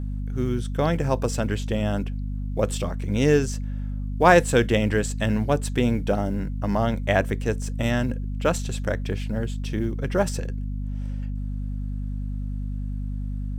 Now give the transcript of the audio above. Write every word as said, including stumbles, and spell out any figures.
who's going to help us understand what stalking is, why it's so dangerous, and what's being done among advocates and justice practitioners to address it.